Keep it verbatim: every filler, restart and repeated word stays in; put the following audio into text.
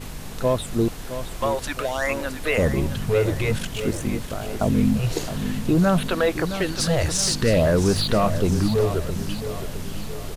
multiplying and varying the gifts received by coming, enough to make a princess stare with startling bewilderment.